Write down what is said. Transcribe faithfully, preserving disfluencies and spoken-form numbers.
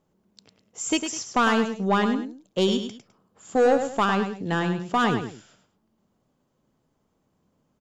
six five one eight four five nine five.